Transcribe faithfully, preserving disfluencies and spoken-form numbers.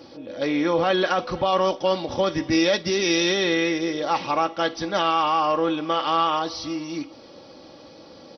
أيها الأكبر قم خذ بيدي، أحرقت نار المآسي.